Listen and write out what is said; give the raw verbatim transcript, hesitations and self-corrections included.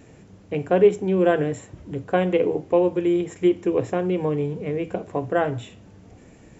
encourage new runners the kind that would probably sleep through a Sunday morning and wake up for brunch